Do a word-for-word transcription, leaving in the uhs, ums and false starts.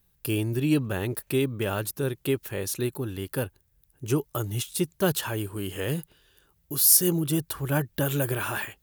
केंद्रीय बैंक के ब्याज दर के फैसले को लेकर जो अनिश्चितता छाई हुई है, उससे मुझे थोड़ा डर लग रहा है।